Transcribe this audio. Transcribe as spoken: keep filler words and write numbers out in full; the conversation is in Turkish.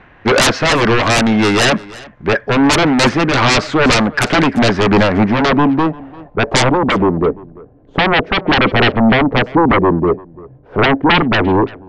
rü'esâ-i ruhaniyeye ve onların mezhebi hası olan Katolik mezhebine hücum edildi ve tahrip edildi. Sonra çokları tarafından tasvip edildi. Franklar dahi